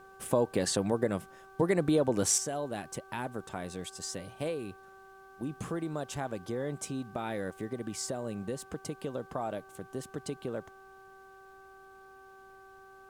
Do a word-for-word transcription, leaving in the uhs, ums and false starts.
focus, and we're gonna we're gonna be able to sell that to advertisers to say, hey, we pretty much have a guaranteed buyer if you're going to be selling this particular product for this particular